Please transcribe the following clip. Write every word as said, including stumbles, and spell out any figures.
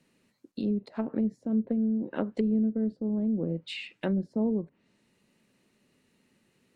You taught me something of the universal language and the soul of